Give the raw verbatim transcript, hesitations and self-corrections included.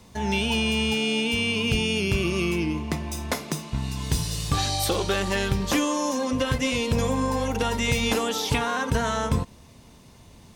تو به هم جون دادی، نور دادی، روش کردم.